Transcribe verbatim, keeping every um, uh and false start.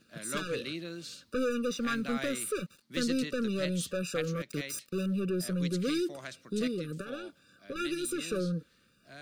Engagemang på P C kan du hitta mer inspiration och tips på hur du som individ, ledare och organisation